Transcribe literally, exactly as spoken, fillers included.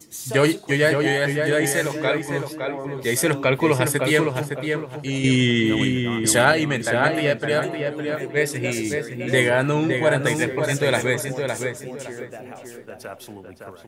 Yo, yo, ya, yo, ya, yo ya hice los cálculos, ya hice los cálculos hace tiempo, hace tiempo y ya y mentalmente ya he peleado veces y le gano un cuarenta y tres por ciento de las veces.